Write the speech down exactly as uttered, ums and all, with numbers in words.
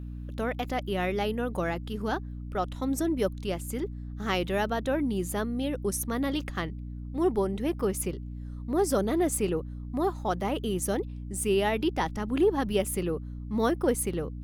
ভাৰতৰ এটা এয়াৰলাইনৰ গৰাকী হোৱা প্ৰথমজন ব্যক্তি আছিল হায়দৰাবাদৰ নিজাম মিৰ ওছমান আলী খান, মোৰ বন্ধুৱে কৈছিল। মই জনা নাছিলো। মই সদায় এইজন জে আৰ ডি টাটা বুলিয়েই ভাবি আছিলো, মই কৈছিলোঁ।